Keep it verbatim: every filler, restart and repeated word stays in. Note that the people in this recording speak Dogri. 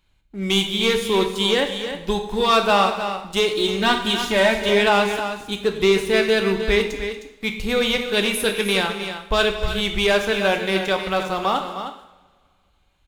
मिगी एह् सोचियै दुख होआ दा जे इन्ना किश ऐ जेह्ड़ा अस इक देसै दे रूपै च किट्ठे होइयै करी सकने आं, पर फ्ही बी अस लड़ने च अपना समां